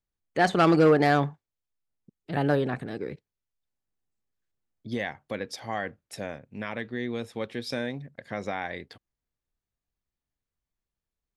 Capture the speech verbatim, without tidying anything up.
That's what I'm gonna go with now. And I know you're not gonna agree. Yeah, but it's hard to not agree with what you're saying because I